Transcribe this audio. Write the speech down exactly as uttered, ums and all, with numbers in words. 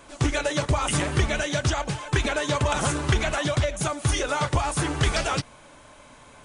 Bigger than your passing, bigger than your job, bigger than your boss, bigger than your exam fail or passing, bigger than